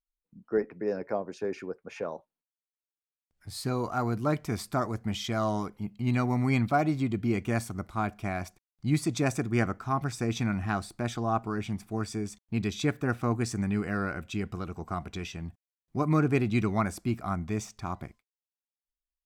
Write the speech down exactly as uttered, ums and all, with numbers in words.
great to be in a conversation with Michelle. So I would like to start with Michelle. You know, when we invited you to be a guest on the podcast, you suggested we have a conversation on how Special Operations Forces need to shift their focus in the new era of geopolitical competition. What motivated you to want to speak on this topic?